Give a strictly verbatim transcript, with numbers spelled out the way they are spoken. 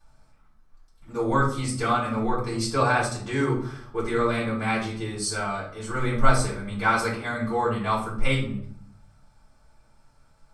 the work he's done and the work that he still has to do with the Orlando Magic is uh, is really impressive. I mean, guys like Aaron Gordon and Elfrid Payton,